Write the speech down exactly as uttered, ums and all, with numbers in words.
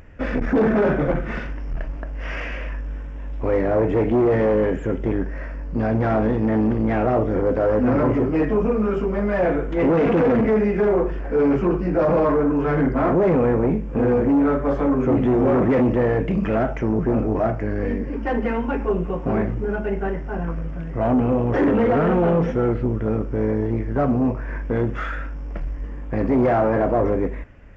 Păi, auzi, ghie, sortil, n'ha l'altra che t'ha detto. No, no, mais toujours sous mes mères. Oui, toujours. Che dicevo, sortit d'abord nous a eu, hein? Oui, oui, oui. Il a passé le jour. Sortit, lo vien tinclat, lo vien cugat. Cantiamo poi con poco, non ha per fare sparare. Ramos, ramos, sul per il damo. E ti chiave la pausa che...